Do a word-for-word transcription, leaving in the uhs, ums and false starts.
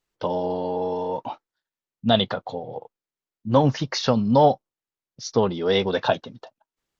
と、何かこう、ノンフィクションのストーリーを英語で書いてみたい